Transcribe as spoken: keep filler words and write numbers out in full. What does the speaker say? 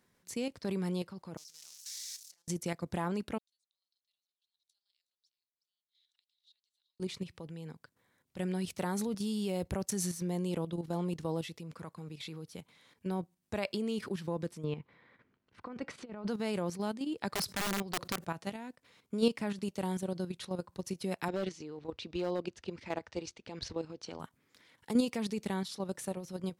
ktorý má niekoľko rozmerov. Tranzícia ako právny proces odlišných podmienok. Pre mnohých trans ľudí je proces zmeny rodu veľmi dôležitým krokom v ich živote, no pre iných už vôbec nie. V kontexte rodovej rozlady, ako spomenul doktor Paterák, nie každý transrodový človek pociťuje averziu voči biologickým charakteristikám svojho tela. A nie každý trans človek sa rozhodne